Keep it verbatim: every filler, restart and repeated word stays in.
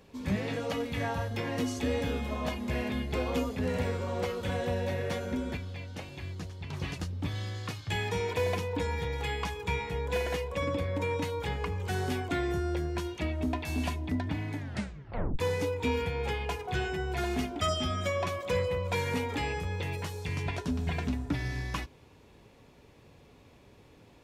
Pero ya no es el momento de volver.